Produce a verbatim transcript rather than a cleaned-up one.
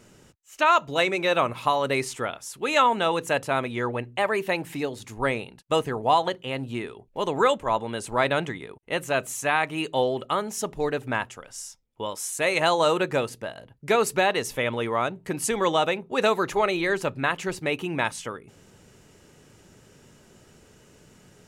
Stop blaming it on holiday stress. We all know it's that time of year when everything feels drained, both your wallet and you. Well, the real problem is right under you. It's that saggy, old, unsupportive mattress. Well, say hello to GhostBed. GhostBed is family-run, consumer-loving, with over twenty years of mattress-making mastery.